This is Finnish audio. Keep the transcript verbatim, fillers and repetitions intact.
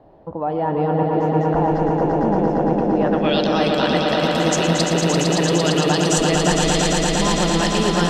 Onko vaan jäänyt jonnekin siis kahdeksankymmentä tieto voi olla aikaan, että ihmiset puhuivat luonnonlaisille, että maailma ei vaan